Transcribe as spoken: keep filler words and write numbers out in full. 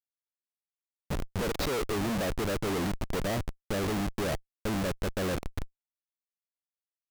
bertso egin baterako gelditzera, gaur egitea, hainbat katalan.